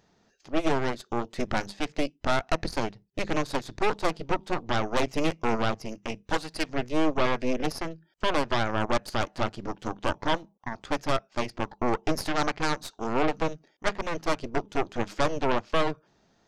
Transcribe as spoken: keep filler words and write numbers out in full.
three euros or two pounds fifty per episode. You can also support Turkey Book Talk by rating it or writing a positive review wherever you listen. Follow via our website turkey book talk dot com, our Twitter, Facebook or Instagram accounts, or all of them. Recommend Turkey Book Talk to a friend or a foe.